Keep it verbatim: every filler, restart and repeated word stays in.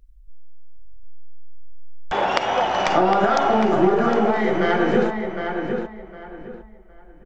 Uh, that one's really late, man. It's just, man. It's just.